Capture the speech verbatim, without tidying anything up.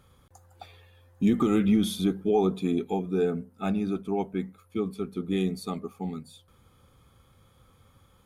You can reduce the quality of the anisotropic filter to gain some performance.